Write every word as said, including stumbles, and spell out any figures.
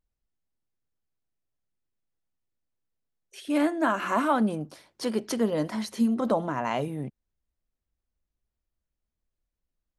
天呐，还好你这个这个人他是听不懂马来语。